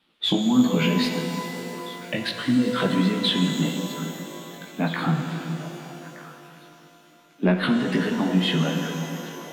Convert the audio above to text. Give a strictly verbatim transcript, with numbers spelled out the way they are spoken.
Son moindre geste exprimait et traduisait ce qu'il venait. La crainte. La crainte était répandue sur elle.